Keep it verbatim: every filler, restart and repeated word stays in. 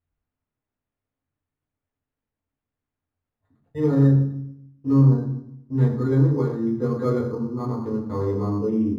Sí, vale. No, no, no hay problema. Igual tengo que hablar con mi mamá que me estaba llamando y